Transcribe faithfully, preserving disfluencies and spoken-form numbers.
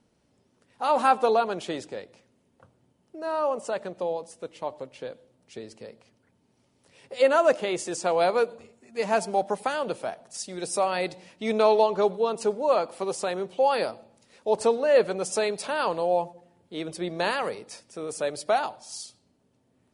I'll have the lemon cheesecake. No, on second thoughts, the chocolate chip cheesecake. In other cases, however, it has more profound effects. You decide you no longer want to work for the same employer, or to live in the same town, or even to be married to the same spouse.